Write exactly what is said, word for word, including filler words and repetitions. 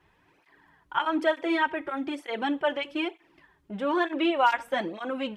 अब हम चलते हैं यहाँ पे सत्ताईस पर। देखिए जोहन बी वाटसन मनोविज्ञान